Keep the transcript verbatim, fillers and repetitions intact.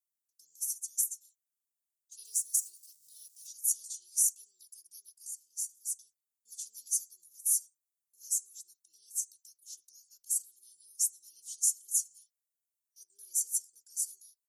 готовности действий. Через несколько дней даже те, чьих спин никогда не касались розги, начинали задумываться. Возможно, плеть не так уж и плоха по сравнению с навалившейся рутиной. Одно из этих наказаний